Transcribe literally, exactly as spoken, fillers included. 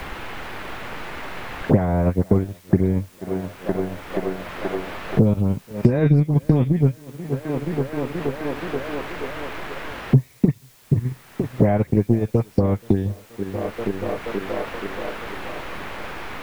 Cara, que coisa estranha. Aham. Sério, você nunca mostrou na vida? Cara, queria ter essa sorte aí.